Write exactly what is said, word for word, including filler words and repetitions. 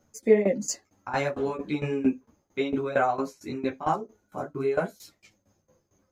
experience? I have worked in paint warehouse in Nepal for two years.